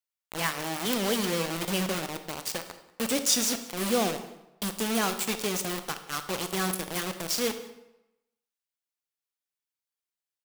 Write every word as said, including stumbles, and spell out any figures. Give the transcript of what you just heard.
压力，因为我以为我明天都能活着。我觉得其实不用一定要去健身房啊，或一定要怎么样。可是